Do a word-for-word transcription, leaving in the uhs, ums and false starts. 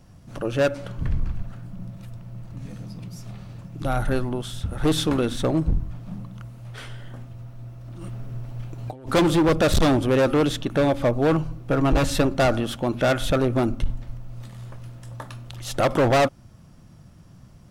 Projeto da resolução. Colocamos em votação. Os vereadores que estão a favor permanecem sentados e os contrários se levantem. Está aprovado.